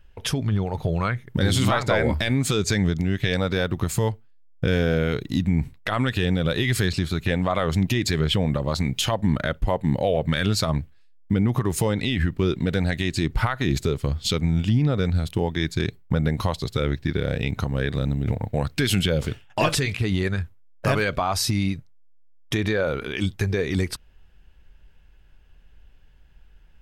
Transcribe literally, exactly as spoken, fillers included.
to millioner kroner, ikke? Men jeg synes faktisk, der er en anden fed ting ved den nye Cayenne, det er, at du kan få øh, i den gamle Cayenne, eller ikke facelifted Cayenne, var der jo sådan en G T-version, der var sådan toppen af poppen over dem alle sammen. Men nu kan du få en e-hybrid med den her G T-pakke i stedet for, så den ligner den her store G T, men den koster stadigvæk de der en komma et eller andet millioner kroner. Det synes jeg er fedt. Og til en Cayenne, der ja. vil jeg bare sige, det der, den der elektrik